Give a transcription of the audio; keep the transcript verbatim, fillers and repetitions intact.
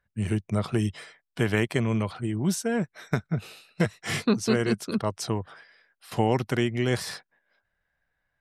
mich heute noch ein bisschen bewegen und noch ein bisschen raus. Das wäre jetzt gerade so vordringlich.